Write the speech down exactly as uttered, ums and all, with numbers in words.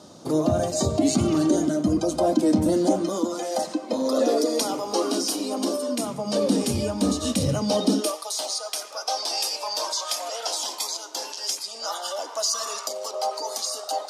Y si mañana vuelvas pa' que te enamore. Cuando tomábamos, lo hacíamos, fumábamos, veíamos. Éramos de locos sin saber para dónde íbamos. Era su cosa del destino. Al pasar el tiempo tú cogiste tu